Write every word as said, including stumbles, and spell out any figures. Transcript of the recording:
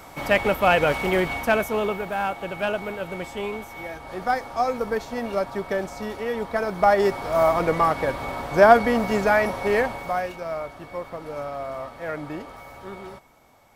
Tecnofiber, can you tell us a little bit about the development of the machines? Yes, in fact, all the machines that you can see here, you cannot buy it uh, on the market. They have been designed here by the people from the R and D. Mm-hmm.